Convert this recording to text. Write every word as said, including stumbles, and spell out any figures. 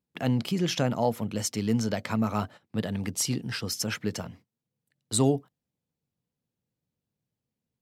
einen Kieselstein auf und lässt die Linse der Kamera mit einem gezielten Schuss zersplittern. So